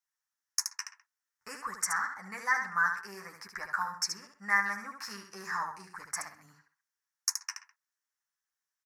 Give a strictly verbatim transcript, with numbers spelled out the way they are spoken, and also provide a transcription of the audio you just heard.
Equator ne landmark e Laikipia County na Nanyuki e hau Equator ni.